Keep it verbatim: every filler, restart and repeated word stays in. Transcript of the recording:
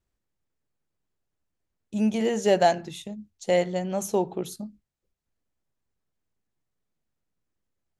İngilizceden düşün. C L nasıl okursun?